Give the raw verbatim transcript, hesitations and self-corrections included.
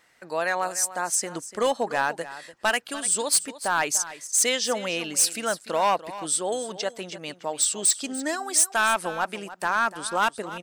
Agora ela está sendo prorrogada para que os hospitais, sejam eles filantrópicos ou de atendimento ao SUS, que não estavam habilitados lá pelo